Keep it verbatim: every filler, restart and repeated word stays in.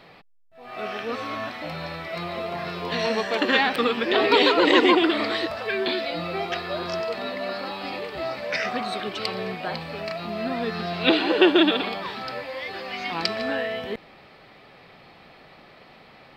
On voit pas le faire. En fait, j'aurais dû prendre une baffe. Non, mais